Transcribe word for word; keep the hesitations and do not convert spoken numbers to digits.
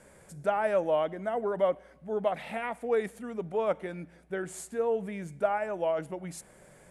dialogue, and now we're about we're about halfway through the book, and there's still these dialogues, but we